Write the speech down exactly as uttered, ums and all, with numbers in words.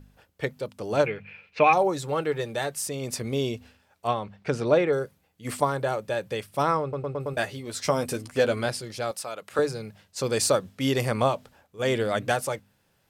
picked up the letter. So I always wondered in that scene to me, um, because later you find out that they found that he was trying to get a message outside of prison, so they start beating him up later. Like, that's like